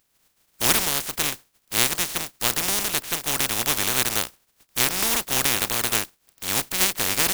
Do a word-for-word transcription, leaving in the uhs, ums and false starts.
ഒരു മാസത്തിൽ ഏകദേശം പതിമൂന്ന് ലക്ഷം കോടി രൂപ വില വരുന്ന എണ്ണൂറ് കോടി ഇടപാടുകൾ യു പി ഐ കൈകാര്യം